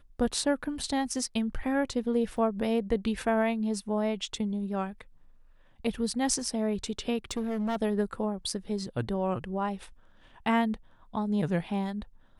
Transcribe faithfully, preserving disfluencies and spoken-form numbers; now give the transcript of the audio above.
but circumstances imperatively forbade the deferring his voyage to New York. It was necessary to take to her mother the corpse of his adored wife, and, on the other hand,